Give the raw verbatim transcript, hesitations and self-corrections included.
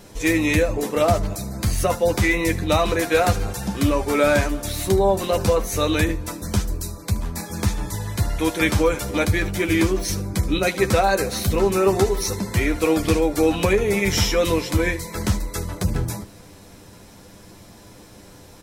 Тения у брата, за полтинник нам, ребята, но гуляем, словно пацаны. Тут рекой напитки льются, на гитаре струны рвутся, и друг другу мы еще нужны.